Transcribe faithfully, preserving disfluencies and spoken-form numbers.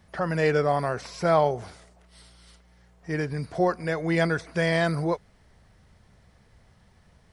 terminated on ourselves. It is important that we understand what